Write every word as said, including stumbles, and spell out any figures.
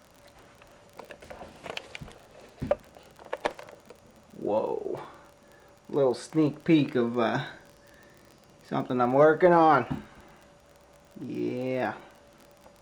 Whoa. Little sneak peek of uh, something I'm working on. Yeah.